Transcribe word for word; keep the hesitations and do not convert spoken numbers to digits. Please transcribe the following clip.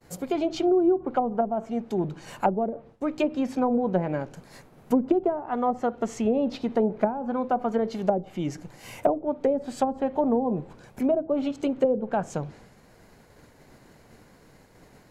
Porque a gente diminuiu por causa da vacina e tudo. Agora, por que que isso não muda, Renata? Por que que a, a nossa paciente que está em casa não está fazendo atividade física? É um contexto socioeconômico. Primeira coisa, a gente tem que ter educação.